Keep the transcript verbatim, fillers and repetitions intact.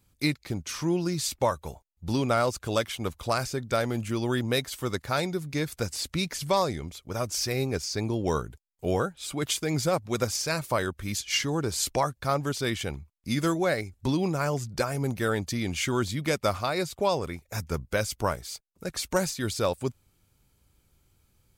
it can truly sparkle. Blue Nile's collection of classic diamond jewelry makes for the kind of gift that speaks volumes without saying a single word. Or switch things up with a sapphire piece sure to spark conversation. Either way, Blue Nile's Diamond Guarantee ensures you get the highest quality at the best price. Express yourself with